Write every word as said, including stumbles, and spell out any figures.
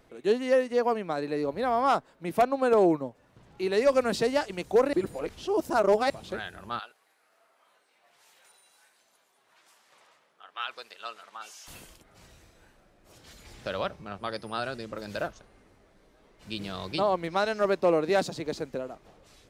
Yo llego a mi madre y le digo, mira mamá, mi fan número uno. Y le digo que no es ella y me corre Bill Forex. Eso zarroga. ¿eh? Bueno, normal. Normal, cuéntenlo, normal. Pero bueno, menos mal que tu madre no tiene por qué enterarse. Guiño, guiño. No, mi madre no ve todos los días, así que se enterará.